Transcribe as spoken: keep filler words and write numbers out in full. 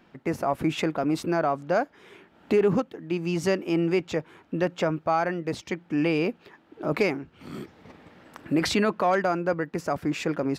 It is official commissioner of the Tirhut division in which the Champaran district lay. Okay. Next, you know, called on the British official commissioner.